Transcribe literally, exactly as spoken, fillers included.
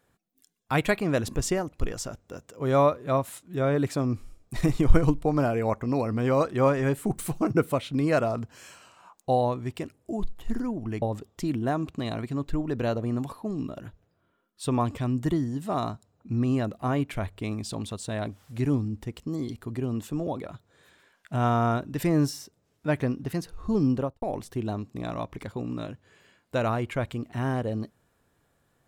Eye tracking är väldigt speciellt på det sättet. Och jag, jag, jag är liksom, jag har hållit på med det här i arton år, men jag, jag, jag är fortfarande fascinerad av vilken otrolig av tillämpningar, vilken otrolig bredd av innovationer som man kan driva med eye tracking som så att säga grundteknik och grundförmåga. Uh, det finns verkligen, det finns hundratals tillämpningar och applikationer där eye tracking är en